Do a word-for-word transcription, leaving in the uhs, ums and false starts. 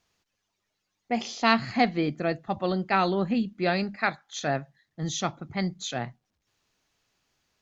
Bellach hefyd roedd pobl yn galw heibio ein cartref yn siop y pentref.